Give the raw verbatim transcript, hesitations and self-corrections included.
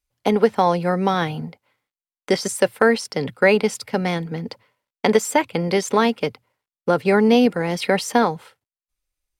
and with all your mind. This is the first and greatest commandment, and the second is like it, love your neighbor as yourself.